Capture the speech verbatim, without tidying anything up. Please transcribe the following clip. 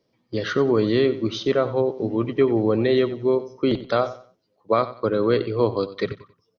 yashoboye gushyiraho uburyo buboneye bwo kwita ku bakorewe ihohoterwa